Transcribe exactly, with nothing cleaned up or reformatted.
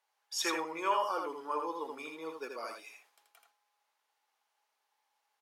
se unió a los nuevos dominios de Valle.